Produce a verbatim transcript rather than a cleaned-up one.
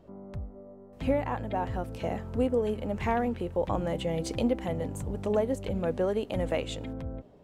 Here at Out and About Healthcare, we believe in empowering people on their journey to independence with the latest in mobility innovation.